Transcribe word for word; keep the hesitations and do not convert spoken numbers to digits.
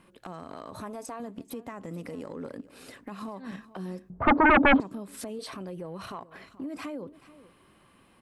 呃皇家加勒比最大的那个邮轮，然后呃他真的对小朋友非常的友好，因为他有